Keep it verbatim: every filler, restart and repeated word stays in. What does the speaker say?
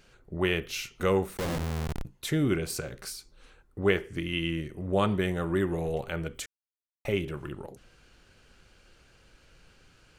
which go from two to six, with the one being a reroll and the two pay to reroll.